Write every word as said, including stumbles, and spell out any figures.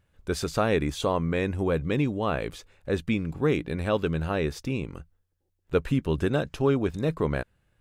The society saw men who had many wives as being great and held them in high esteem. The people did not toy with necromancy.